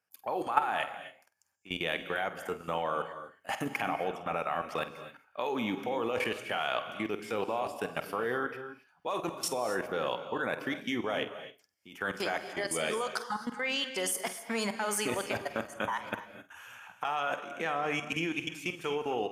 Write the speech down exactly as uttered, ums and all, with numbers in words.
Oh my! He uh, grabs the Nor and kind of holds him out at arm's length. Oh, you poor luscious child. You look so lost and afraid. Welcome to Slaughtersville. We're going to treat you right. He turns okay, back to... Does he uh, look hungry? Does I mean, how's he looking at this guy? Uh, yeah, he, he seems a little